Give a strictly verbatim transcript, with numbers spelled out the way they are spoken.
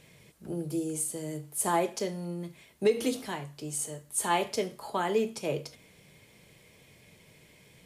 diese Zeitenmöglichkeit, diese Zeitenqualität.